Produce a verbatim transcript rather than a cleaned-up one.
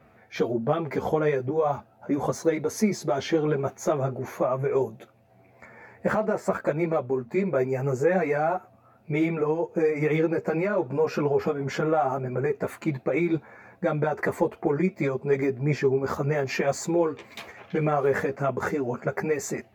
שרובם ככל הידוע היו חסרי בסיס באשר למצב הגופה ועוד. אחד השחקנים הבולטים בעניין הזה היה מי אם לא יאיר נתניהו, בנו של ראש הממשלה, הממלא תפקיד פעיל גם בהתקפות פוליטיות נגד מי שהוא מכנה אנשי השמאל במערכת הבחירות לכנסת.